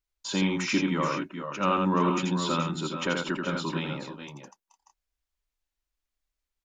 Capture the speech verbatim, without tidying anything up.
Same shipyard, John Roach and Sons of Chester, Pennsylvania.